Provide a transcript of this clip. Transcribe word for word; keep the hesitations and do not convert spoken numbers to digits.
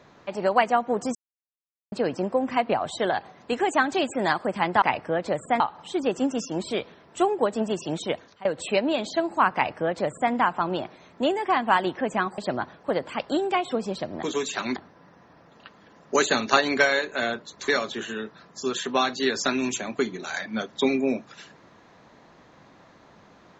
这个外交部之前就已经公开表示了，李克强这次呢会谈到改革这三道世界经济形势、中国经济形势，还有全面深化改革这三大方面。您的看法，李克强会什么，或者他应该说些什么呢？不说强的，我想他应该呃，主要就是自十八届三中全会以来，那中共